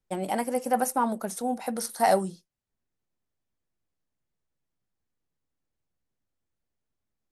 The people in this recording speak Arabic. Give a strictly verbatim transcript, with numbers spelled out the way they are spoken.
يعني انا كده كده بسمع ام كلثوم وبحب صوتها قوي.